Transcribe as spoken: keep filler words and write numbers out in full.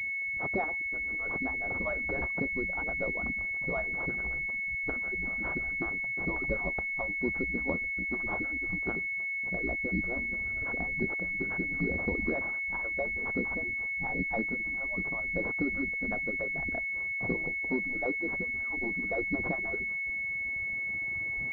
Cat, not matter, so I just check with another one. So I know the output should be what? Selection run, and this can be here. So yes, I have done this question, and I think I have also understood it in a better manner. So hope you like this video, hope you like my channel.